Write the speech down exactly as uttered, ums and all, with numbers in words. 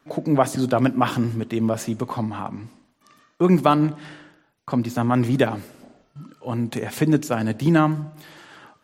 gucken, was sie so damit machen, mit dem, was sie bekommen haben. Irgendwann kommt dieser Mann wieder und er findet seine Diener